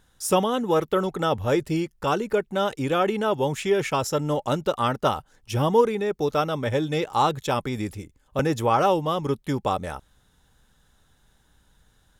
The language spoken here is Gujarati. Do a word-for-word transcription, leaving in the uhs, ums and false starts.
સમાન વર્તણૂકના ભયથી, કાલિકટના ઇરાડીના વંશીય શાસનનો અંત આણતા ઝામોરીને પોતાના મહેલને આગ ચાંપી દીધી અને જ્વાળાઓમાં મૃત્યુ પામ્યા.